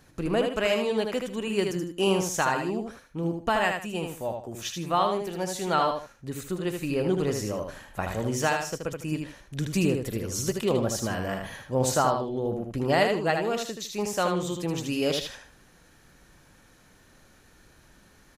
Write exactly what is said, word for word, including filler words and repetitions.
Primeiro prémio na categoria de ensaio no Paraty em Foco, o Festival Internacional de Fotografia no Brasil. Vai realizar-se a partir do dia treze, daqui a uma semana. Gonçalo Lobo Pinheiro ganhou esta distinção nos últimos dias